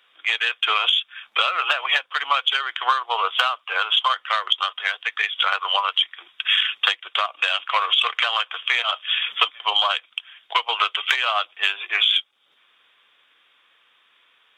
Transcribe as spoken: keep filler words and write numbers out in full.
get into us. But other than that, we had pretty much every convertible that's out there. The Smart Car was not there. I think they still have the one that you can take the top down. Kind of, sort of, kind of like the Fiat. Some people might quibble that the Fiat is is